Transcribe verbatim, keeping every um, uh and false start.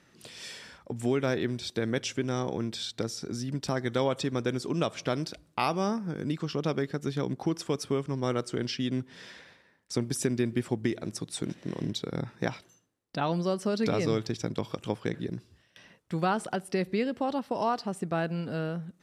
Obwohl da eben der Matchwinner und das sieben Tage Dauerthema Dennis Undaff stand. Aber Nico Schlotterbeck hat sich ja um kurz vor zwölf nochmal dazu entschieden, so ein bisschen den B V B anzuzünden. Und äh, ja, darum soll es heute da gehen. Da sollte ich dann doch drauf reagieren. Du warst als D F B-Reporter vor Ort, hast die beiden äh,